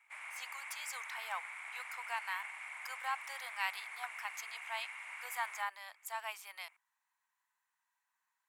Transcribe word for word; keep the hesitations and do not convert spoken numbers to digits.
जिगुथि जौथायाव यक्षगानआ गोब्राब दोरोङारि नेमखान्थिनिफ्राय गोजान जानो जागायजेनो।